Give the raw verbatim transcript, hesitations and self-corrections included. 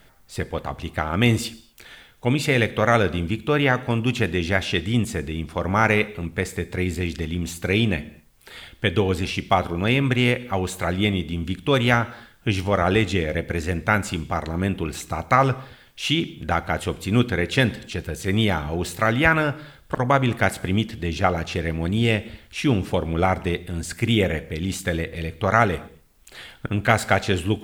Se pot aplica amenzi. Comisia Electorală din Victoria conduce deja ședințe de informare în peste treizeci de limbi străine. Pe douăzeci și patru noiembrie, australienii din Victoria își vor alege reprezentanții în Parlamentul Statal și, dacă ați obținut recent cetățenia australiană, probabil că ați primit deja la ceremonie și un formular de înscriere pe listele electorale. În caz că acest lucru